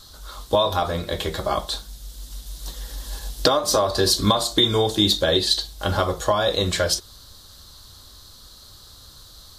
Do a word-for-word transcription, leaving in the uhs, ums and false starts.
while having a kickabout. Dance artists must be northeast based and have a prior interest